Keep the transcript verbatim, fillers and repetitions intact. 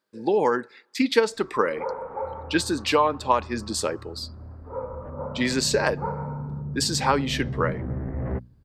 Lord, teach us to pray, just as John taught his disciples. Jesus said, this is how you should pray.